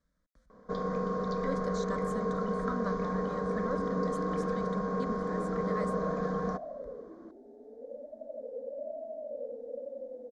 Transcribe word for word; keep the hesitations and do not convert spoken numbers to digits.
Durch das Stadtzentrum von Vandalia verläuft in West-Ost-Richtung ebenfalls eine Eisenbahn.